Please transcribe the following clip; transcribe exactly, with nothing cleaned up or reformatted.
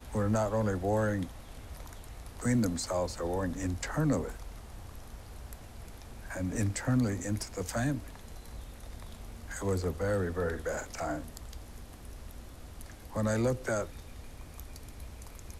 were not only warring between themselves, they're warring internally, and internally into the family. It was a very, very bad time. When I looked at